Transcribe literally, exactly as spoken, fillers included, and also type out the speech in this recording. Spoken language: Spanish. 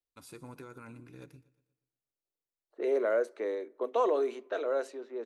No sé cómo te va con el inglés a ti. Sí, la verdad es que con todo lo digital, la verdad sí o sí